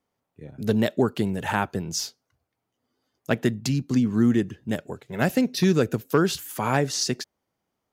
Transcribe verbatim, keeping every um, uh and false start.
Yeah. The networking that happens, like the deeply rooted networking. And I think too, like the first five, six